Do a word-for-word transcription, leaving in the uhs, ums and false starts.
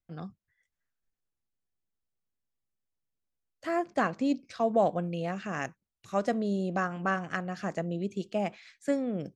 เนาะถ้าจากที่เขาบอกวันนี้อะค่ะเขาจะมีบางบางอันนะคะจะมีวิธีแก้ซึ่ง